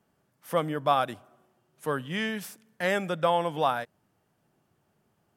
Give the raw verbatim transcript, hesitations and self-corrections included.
from your body for youth and the dawn of light.